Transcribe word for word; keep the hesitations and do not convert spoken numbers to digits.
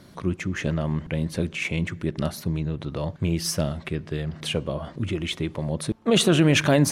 Krócił się nam w granicach dziesięć do piętnastu minut do miejsca, kiedy trzeba udzielić tej pomocy. Myślę, że mieszkańcy